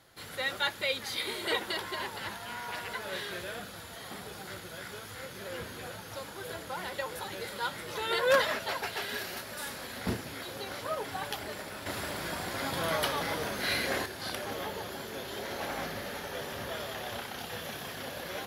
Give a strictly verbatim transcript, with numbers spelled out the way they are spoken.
C'est un backstage. Ils sont trop sympas, là, j'ai l'impression des stars.